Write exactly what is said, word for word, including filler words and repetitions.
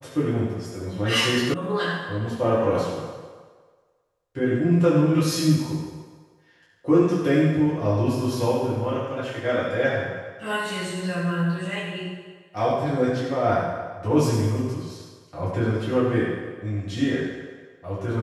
perguntas. Temos mais seis perguntas. Vamos lá. Vamos para a próxima. Pergunta número cinco. Quanto tempo a luz do Sol demora para chegar à Terra? Ó Jesus amado, já errei. Alternativa A, doze minutos. Alternativa B, um dia. Alternativa